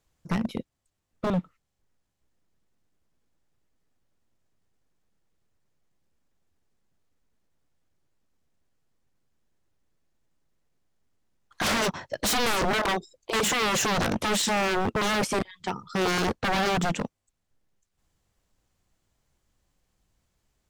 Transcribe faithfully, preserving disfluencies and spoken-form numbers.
感觉。嗯。是有那种一束一束的，就是没有仙人掌和多肉这种。